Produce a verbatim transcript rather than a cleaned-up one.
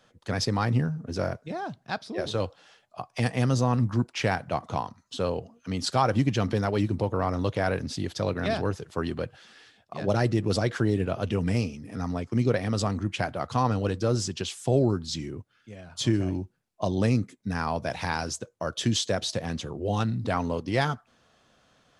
can I say mine here? Is that? Yeah, absolutely. Yeah. So uh, amazon group chat dot com. So, I mean, Scott, if you could jump in, that way you can poke around and look at it and see if Telegram is yeah. worth it for you. But uh, yeah. what I did was I created a, a domain, and I'm like, let me go to amazon group chat dot com. And what it does is it just forwards you yeah, to okay. a link now that has the, our two steps to enter. One, download the app.